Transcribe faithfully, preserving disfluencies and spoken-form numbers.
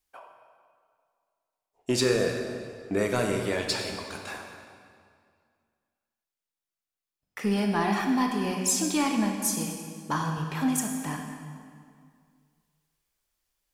이제 내가 얘기할 차례인 것 같아요. 그의 말 한마디에 신기하리만치 마음이 편해졌다.